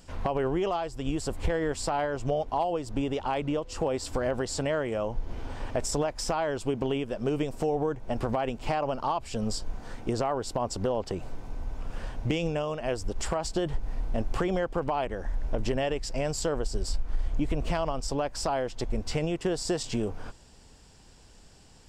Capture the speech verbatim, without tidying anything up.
While we realize the use of carrier sires won't always be the ideal choice for every scenario, at Select Sires we believe that moving forward and providing cattlemen options is our responsibility. Being known as the trusted and premier provider of genetics and services, you can count on Select Sires to continue to assist you